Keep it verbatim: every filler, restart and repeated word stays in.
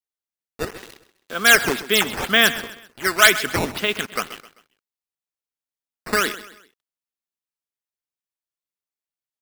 America is being dismantled. Your rights are being taken from you. Period.